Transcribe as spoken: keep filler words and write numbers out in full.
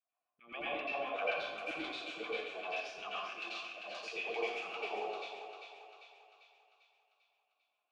Many Democrats refuse to recognize the Nazis as the origin cause.